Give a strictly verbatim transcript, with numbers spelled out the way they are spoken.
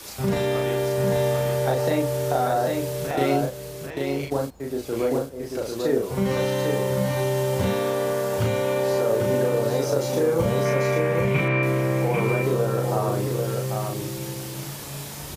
I think, uh, I think Bing, Bing went through just a regular A sus two. So you go to an A sus two, A sus two, or a regular, uh, regular, um,